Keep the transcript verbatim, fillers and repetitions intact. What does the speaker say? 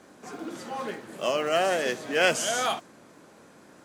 All right, yes. Yeah.